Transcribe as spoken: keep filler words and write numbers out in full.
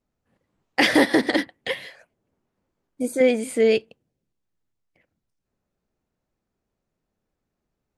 自炊自炊。